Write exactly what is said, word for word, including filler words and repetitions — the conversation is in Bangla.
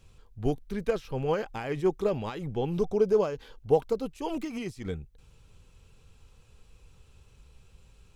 বক্তৃতার সময় আয়োজকরা মাইক বন্ধ করে দেওয়ায় বক্তা তো চমকে গিয়েছিলেন।